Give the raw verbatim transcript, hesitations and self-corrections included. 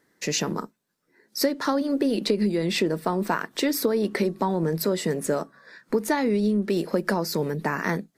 是什么。所以抛硬币这个原始的方法之所以可以帮我们做选择，不在于硬币会告诉我们答案，